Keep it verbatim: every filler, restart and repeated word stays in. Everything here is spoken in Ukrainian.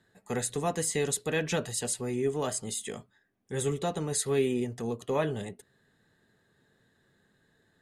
користуватися і розпоряджатися своєю власністю, результатами своєї інтелектуальної